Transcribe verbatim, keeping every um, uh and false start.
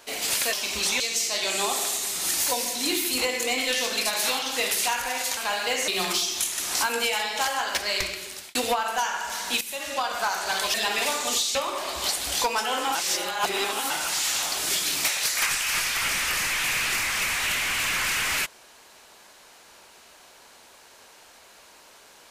Certitud i honor, complir fidelment les obligacions del càrrec d'alcaldes de Pinós, amb lleialtat al rei, i guardar i fer guardar la, la meva funció com a norma de la meva.